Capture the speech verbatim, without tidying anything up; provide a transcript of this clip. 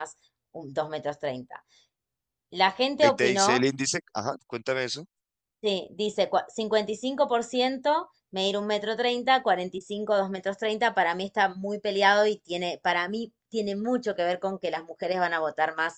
un, dos metros treinta. La gente ¿Y te dice opinó, el índice? Ajá, cuéntame eso. sí, dice cua- cincuenta y cinco por ciento medir un metro treinta, cuarenta y cinco dos metros treinta. Para mí está muy peleado y tiene, para mí tiene mucho que ver con que las mujeres van a votar más